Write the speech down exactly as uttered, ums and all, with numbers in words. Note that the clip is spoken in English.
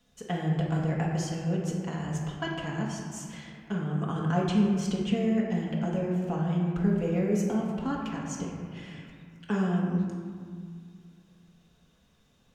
and other episodes as podcasts um, on iTunes, Stitcher, and other fine purveyors of podcasting. Um,